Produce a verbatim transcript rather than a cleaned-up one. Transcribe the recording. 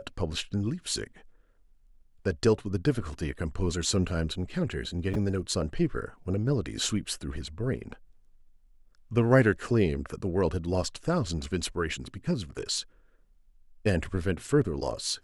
published in Leipzig, that dealt with the difficulty a composer sometimes encounters in getting the notes on paper when a melody sweeps through his brain. The writer claimed that the world had lost thousands of inspirations because of this, and to prevent further loss,